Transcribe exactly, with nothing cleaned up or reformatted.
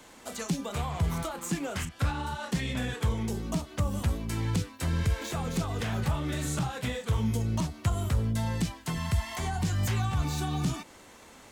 At der U-Bahn auch, dort singen's Radine dumm. Oh, oh, oh. Schau, schau, der Kommissar geht um. Oh, oh, oh. Er wird sie anschauen.